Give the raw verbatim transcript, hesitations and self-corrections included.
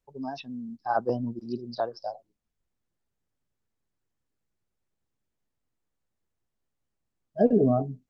خده معايا عشان تعبان وبيجيلي مش عارف تعبان. ايوه يا عم.